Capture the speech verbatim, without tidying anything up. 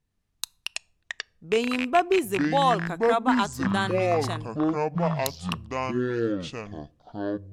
Benyimba bi dze ball kakraba ato dan no nkyɛn.